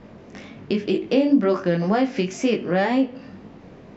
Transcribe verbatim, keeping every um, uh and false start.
If it ain't broken, why fix it, right?